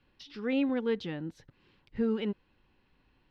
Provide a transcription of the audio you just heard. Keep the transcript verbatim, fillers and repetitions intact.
extreme religions who in